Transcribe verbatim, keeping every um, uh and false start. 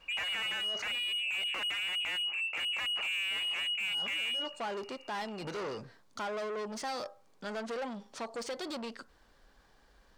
Lu quality time gitu. Betul. Kalau lu misal nonton film, fokusnya tuh jadi